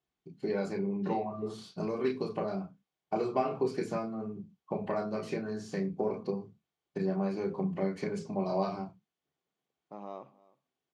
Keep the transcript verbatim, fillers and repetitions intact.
fui a hacer un robo a los, a los ricos para, a los bancos que estaban comprando acciones en corto, se llama eso de comprar acciones como a la baja. Ajá.